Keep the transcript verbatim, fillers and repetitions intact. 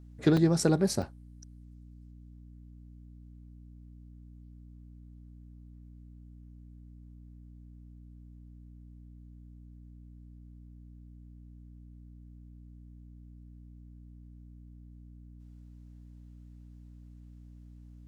¿Qué lo llevas a la mesa?